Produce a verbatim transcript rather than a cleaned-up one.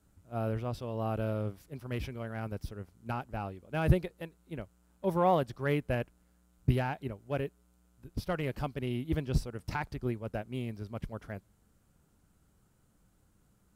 Uh, there's also a lot of information going around that's sort of not valuable. Now, I think, and you know, overall, it's great that the uh, you know what it th starting a company, even just sort of tactically, what that means is much more trans.